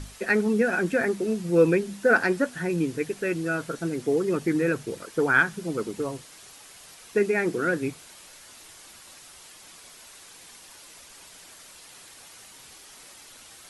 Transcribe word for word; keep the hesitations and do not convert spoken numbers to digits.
Anh không nhớ, anh trước anh cũng vừa mới, tức là anh rất hay nhìn thấy cái tên uh, Thợ Săn Thành Phố, nhưng mà phim đấy là của châu Á chứ không phải của châu Âu. Tên tiếng Anh của nó là gì?